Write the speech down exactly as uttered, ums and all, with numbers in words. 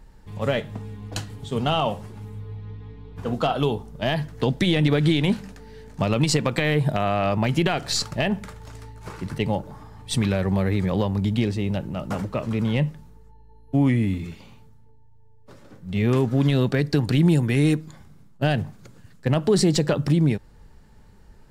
Alright. So now kita buka dulu eh topi yang dibagi ni. Malam ni saya pakai uh, Mighty Ducks kan. Kita tengok. Bismillahirrahmanirrahim. Ya Allah, menggigil saya nak nak nak buka benda ni kan. Ui. Dia punya pattern premium babe. Kan? Kenapa saya cakap premium?